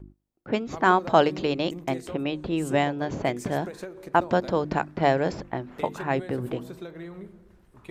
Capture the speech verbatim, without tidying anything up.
Queenstown Polyclinic and Community Wellness Center, Upper Toh Tak Terrace and Fook High Building.